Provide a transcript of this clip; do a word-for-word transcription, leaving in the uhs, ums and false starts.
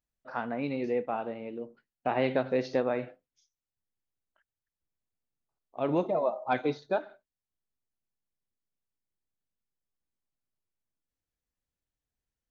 खाना ही नहीं दे पा रहे हैं ये लोग। काहे का फेस्ट है भाई। और वो क्या हुआ आर्टिस्ट का।